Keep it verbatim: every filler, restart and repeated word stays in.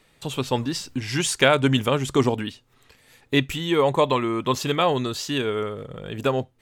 cent soixante-dix jusqu'à deux mille vingt, jusqu'à aujourd'hui. Et puis euh, encore dans le, dans le cinéma, on a aussi euh, évidemment